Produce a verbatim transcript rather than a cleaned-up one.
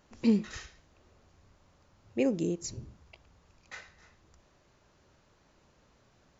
билл гейтс